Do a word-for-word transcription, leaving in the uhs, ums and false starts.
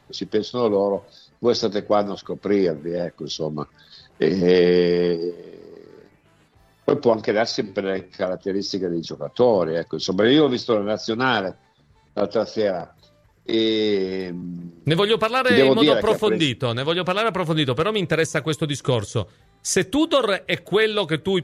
si pensano loro, voi state qua a non scoprirvi, ecco, insomma. E poi può anche darsi per le caratteristiche dei giocatori, ecco, insomma. Io ho visto la nazionale l'altra sera e ne voglio parlare in modo approfondito, preso... ne voglio parlare approfondito, però mi interessa questo discorso. Se Tudor è quello che tu